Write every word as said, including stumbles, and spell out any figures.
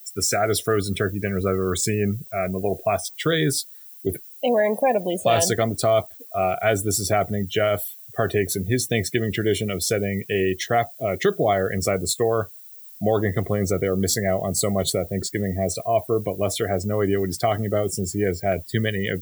It's the saddest frozen turkey dinners I've ever seen. Uh, in the little plastic trays with they were incredibly plastic sad. on the top. Uh, as this is happening, Jeff partakes in his Thanksgiving tradition of setting a trap uh, tripwire inside the store. Morgan complains that they are missing out on so much that Thanksgiving has to offer, but Lester has no idea what he's talking about since he has had too many of